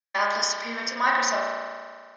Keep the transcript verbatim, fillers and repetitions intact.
Atlas superior to Microsoft.